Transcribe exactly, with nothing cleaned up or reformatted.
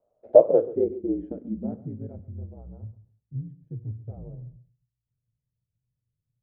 Stokroć piękniejsza i bardziej wyrafinowana niż przypuszczałem.